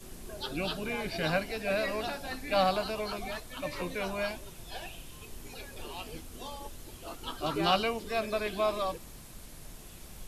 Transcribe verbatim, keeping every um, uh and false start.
जो पूरी शहर के जो है रोड, क्या हालत है रोडों की, सब टूटे हुए हैं। अब नाले के अंदर एक बार